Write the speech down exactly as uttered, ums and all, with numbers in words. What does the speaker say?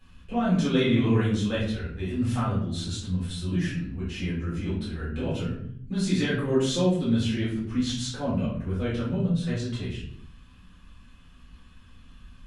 Replying to Lady Loring's letter, the infallible system of solution which she had revealed to her daughter, Missus Aircord solved the mystery of the priest's conduct without a moment's hesitation.